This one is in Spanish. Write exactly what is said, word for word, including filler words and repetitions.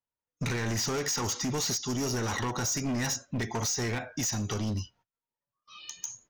Realizó exhaustivos estudios de las rocas ígneas de Córcega y Santorini.